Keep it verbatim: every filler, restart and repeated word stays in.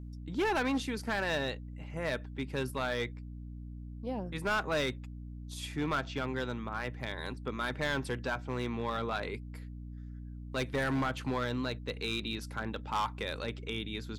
Yeah, that means she was kind of hip because, like, yeah, she's not like too much younger than my parents, but my parents are definitely more like, like they're much more in like the eighties kind of pocket. Like eighties was